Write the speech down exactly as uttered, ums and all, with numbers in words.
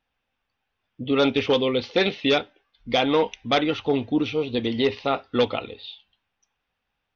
Durante su adolescencia ganó varios concursos de belleza locales.